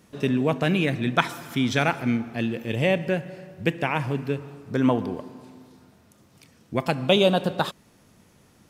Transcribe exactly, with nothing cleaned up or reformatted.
الوطنية للبحث في جرائم الإرهاب بالتعهد بالموضوع. وقد بينت التحقيقات